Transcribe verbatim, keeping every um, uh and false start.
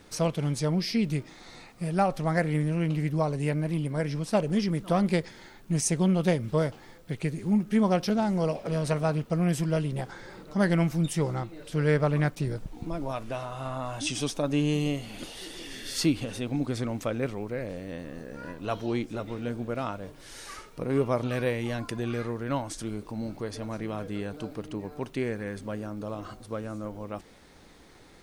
Stavolta non siamo usciti, eh, l'altro magari l'errore individuale di Iannarilli magari ci può stare, ma io ci metto anche nel secondo tempo, eh, perché un primo calcio d'angolo abbiamo salvato il pallone sulla linea. Com'è che non funziona sulle palle inattive? Ma guarda, ci sono stati... Sì, comunque se non fai l'errore eh, la, puoi, la puoi recuperare, però io parlerei anche dell'errore nostro, che comunque siamo arrivati a tu per tu col portiere, sbagliandola, sbagliandola con Raffa.